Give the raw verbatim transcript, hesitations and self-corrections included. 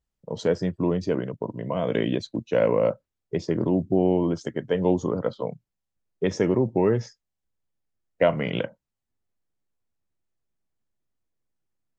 O sea, esa influencia vino por mi madre. Ella escuchaba ese grupo desde que tengo uso de razón. Ese grupo es Camila.